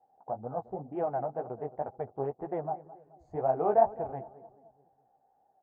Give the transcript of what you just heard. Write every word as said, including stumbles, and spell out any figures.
cuando no se envía una nota de protesta respecto de este tema, se valora que, re,